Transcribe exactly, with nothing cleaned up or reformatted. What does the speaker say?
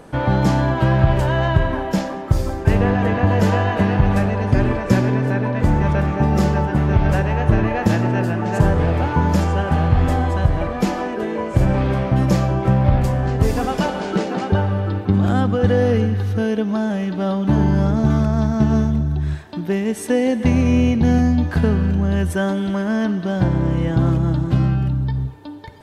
फोरमायबावनो आं बेसेदि नोंखौ मोजां मोनबाय आं।